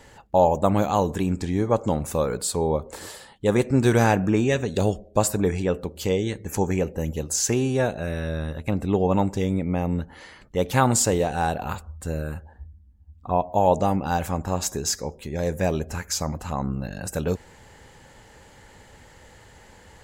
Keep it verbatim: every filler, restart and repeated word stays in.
Adam har ju aldrig intervjuat någon förut, så jag vet inte hur det här blev. Jag hoppas det blev helt okej. Det får vi helt enkelt se. Jag kan inte lova någonting, men det jag kan säga är att ja, Adam är fantastisk och jag är väldigt tacksam att han ställde upp.